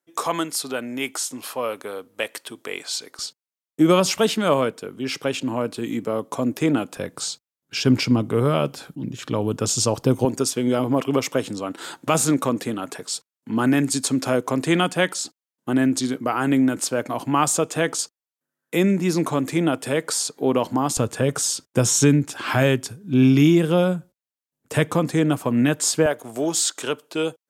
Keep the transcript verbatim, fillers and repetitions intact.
Willkommen zu der nächsten Folge Back to Basics. Über was sprechen wir heute? Wir sprechen heute über Container-Tags. Bestimmt schon mal gehört und ich glaube, das ist auch der Grund, weswegen wir einfach mal drüber sprechen sollen. Was sind Container-Tags? Man nennt sie zum Teil Container-Tags, man nennt sie bei einigen Netzwerken auch Master-Tags. In diesen Container-Tags oder auch Master-Tags, das sind halt leere Tag-Container vom Netzwerk, wo Skripte